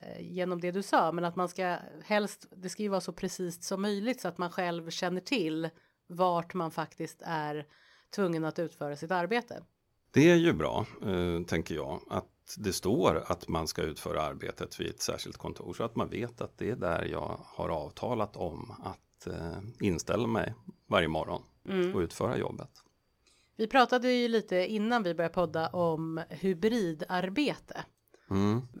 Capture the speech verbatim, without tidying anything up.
genom det du sa. Men att man ska helst, det ska ju vara så precis som möjligt så att man själv känner till vart man faktiskt är tvungen att utföra sitt arbete. Det är ju bra, eh, tänker jag, att det står att man ska utföra arbetet vid ett särskilt kontor så att man vet att det är där jag har avtalat om att eh, inställa mig varje morgon mm. och utföra jobbet. Vi pratade ju lite innan vi började podda om hybridarbete. Mm.